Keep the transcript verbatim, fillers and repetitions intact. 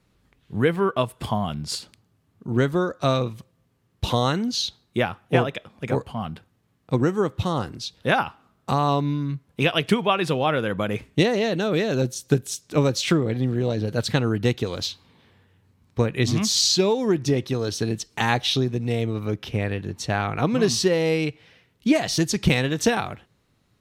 River of Ponds. River of Ponds? Yeah, yeah, or, like a, like or, a pond. A river of ponds. Yeah. Um, you got like two bodies of water there, buddy. Yeah, yeah, no, yeah, that's that's. Oh, that's true. I didn't even realize that. That's kind of ridiculous. But is mm-hmm. it so ridiculous that it's actually the name of a Canada town? I'm going to mm. say yes. It's a Canada town.